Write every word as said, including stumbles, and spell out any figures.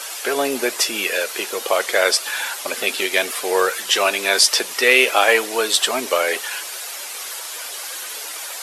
Spilling the Tea uh, Pico podcast. I want to thank you again for joining us. Today I was joined by